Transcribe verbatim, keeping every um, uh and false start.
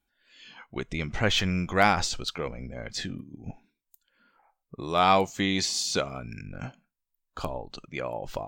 with the impression grass was growing there too. "Laufey's son," called the All-Father.